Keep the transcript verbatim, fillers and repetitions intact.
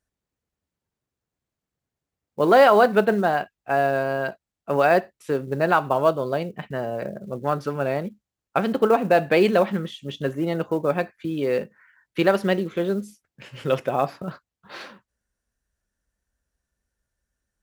والله اوقات بدل ما آه، اوقات بنلعب مع بعض اونلاين، احنا مجموعه زملاء يعني. عارف انت، كل واحد بقى بعيد، لو احنا مش مش نازلين يعني خروج او حاجه، في في لعبه اسمها ليج اوف ليجندز لو تعرفها.